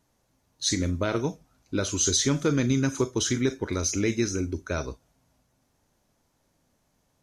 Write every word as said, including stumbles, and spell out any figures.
Sin embargo, la sucesión femenina fue posible por las leyes del ducado.